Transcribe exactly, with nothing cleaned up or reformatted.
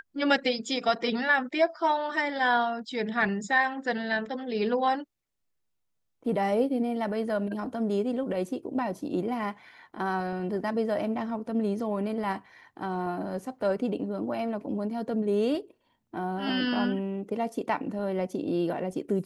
Nhưng mà tỷ chị có tính làm tiếp không hay là chuyển hẳn sang dần làm tâm lý luôn? Thì đấy, thế nên là bây giờ mình học tâm lý thì lúc đấy chị cũng bảo chị ý là à, thực ra bây giờ em đang học tâm lý rồi nên là à, sắp tới thì định hướng của em là cũng muốn theo tâm lý. Ờ, Ừ. còn thế là chị tạm thời là chị gọi là chị từ